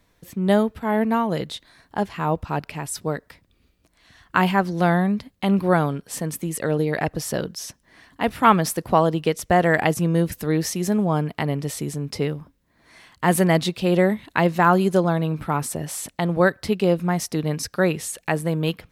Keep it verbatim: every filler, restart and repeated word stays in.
with no prior knowledge of how podcasts work. I have learned and grown since these earlier episodes. I promise the quality gets better as you move through season one and into season two. As an educator, I value the learning process and work to give my students grace as they make